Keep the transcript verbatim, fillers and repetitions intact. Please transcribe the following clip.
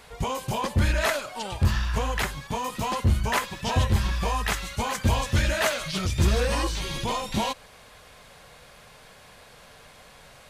Pump, pump it up. Uh, pump, pump, pump, pump, pump, pump, pump, pump it up. Just blaze. Pump, pump.